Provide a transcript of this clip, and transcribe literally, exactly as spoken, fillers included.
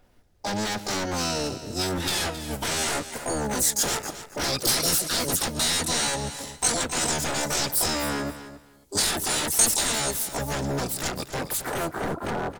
In your family, you have the coolest kid. Like, I just, I just imagine that your brothers are over there too. Yeah, so sisters, the one who makes all the cooks. Cool, cool, cool.